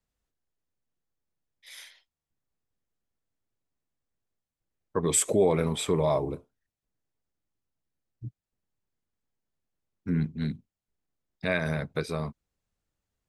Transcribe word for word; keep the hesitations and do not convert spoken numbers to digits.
Proprio scuole, non solo aule. Mm, mm. Eh, pesante.